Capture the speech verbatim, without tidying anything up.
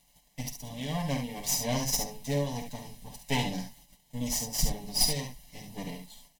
Estudió en la Universidad de Santiago de Compostela, licenciándose en Derecho.